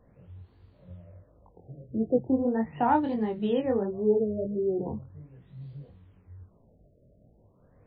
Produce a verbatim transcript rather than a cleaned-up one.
Екатерина Шаврина верила, верила, верила.